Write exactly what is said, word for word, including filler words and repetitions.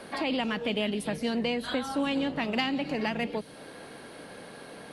Y la materialización de este sueño tan grande que es la reposición.